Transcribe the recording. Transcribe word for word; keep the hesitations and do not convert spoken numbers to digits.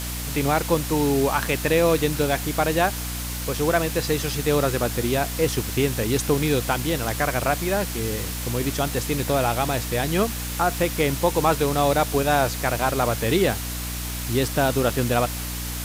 continuar con tu ajetreo yendo de aquí para allá, pues seguramente seis o siete horas de batería es suficiente. Y esto unido también a la carga rápida, que como he dicho antes tiene toda la gama este año, hace que en poco más de una hora puedas cargar la batería. Y esta duración de la batería